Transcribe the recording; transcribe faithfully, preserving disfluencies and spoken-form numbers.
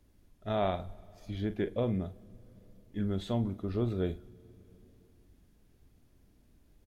Ah! si j'étais homme, il me semble que j'oserais.